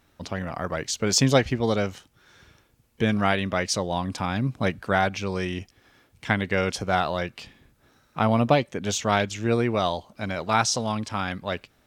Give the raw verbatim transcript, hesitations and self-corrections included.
I'm talking about our bikes, but it seems like people that have been riding bikes a long time, like gradually kind of go to that, like, I want a bike that just rides really well and it lasts a long time. Like